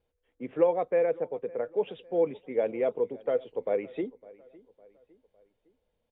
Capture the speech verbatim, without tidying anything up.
Η φλόγα πέρασε από τετρακόσιες πόλεις στη Γαλλία προτού φτάσει στο Παρίσι